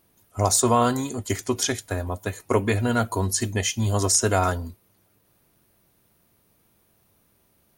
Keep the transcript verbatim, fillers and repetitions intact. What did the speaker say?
Hlasování o těchto třech tématech proběhne na konci dnešního zasedání.